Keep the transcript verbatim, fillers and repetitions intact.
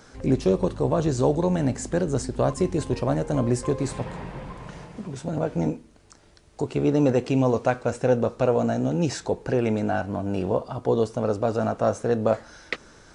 Или човекот кој важи за огромен експерт за ситуациите и случувањата на Блискиот Исток. Господин Вакнин, кога ќе видиме дека имало таква средба прво на едно ниско прелиминарно ниво, а подоцна врз база на таа средба